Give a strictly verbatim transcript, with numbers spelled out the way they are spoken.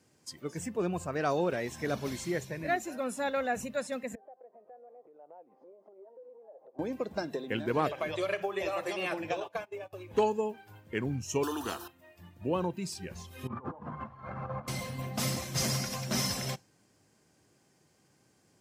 Sí, Lo que sí podemos saber ahora es que la policía está en el... Gracias, Gonzalo. La situación que se está presentando en el análisis. Muy importante. El debate. El Partido Republicano tenía dos candidatos. Todo en un solo lugar. Boa Noticias.